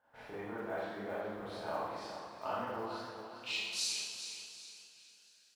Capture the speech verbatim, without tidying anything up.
Favorite Magic Guiding Personalities. I'm your host, James.